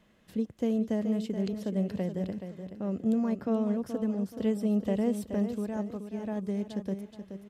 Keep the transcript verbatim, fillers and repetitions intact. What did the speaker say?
conflicte interne și de lipsă de încredere. Numai că în loc să demonstreze interes pentru reapropierea de cetățeni,